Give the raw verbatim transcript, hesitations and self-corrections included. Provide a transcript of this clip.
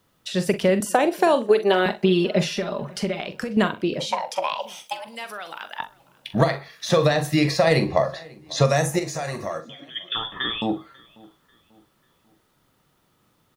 Just a kid, Seinfeld would not be a show today. Could not be a show today. They would never allow that. Right. So that's the exciting part. So that's the exciting part.